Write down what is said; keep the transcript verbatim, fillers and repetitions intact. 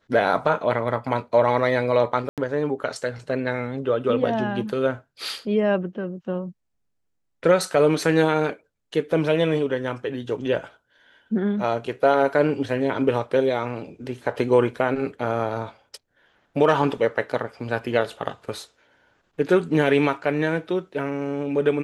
Nah, apa orang-orang peman- orang-orang yang ngelola pantai biasanya buka stand-stand yang jual-jual Iya, baju gitu lah. iya betul betul. Terus kalau misalnya kita misalnya nih udah nyampe di Jogja, Mm-mm. eh, kita kan misalnya ambil hotel yang dikategorikan eh, murah untuk backpacker, misalnya tiga ratus empat ratus. Itu nyari makannya itu yang bener-bener